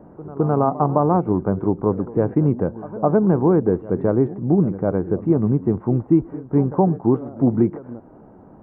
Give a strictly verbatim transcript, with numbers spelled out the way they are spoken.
până la ambalajul pentru producția finită. Avem nevoie de specialiști buni care să fie numiți în funcții prin concurs public.